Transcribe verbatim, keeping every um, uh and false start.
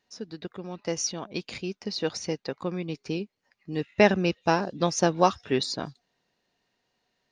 L'absence de documentation écrite sur cette communauté ne permet pas d'en savoir plus.